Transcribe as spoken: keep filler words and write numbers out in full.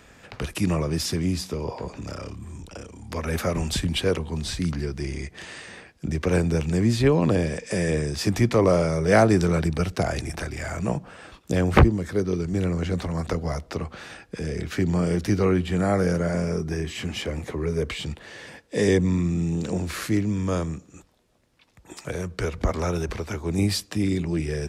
Per chi non l'avesse visto, eh, vorrei fare un sincero consiglio di, di prenderne visione. Eh, si intitola Le ali della libertà in italiano. È un film, credo, del millenovecentonovantaquattro. Eh, il, film, il titolo originale era The Shawshank Redemption. È um, un film eh, per parlare dei protagonisti. Lui è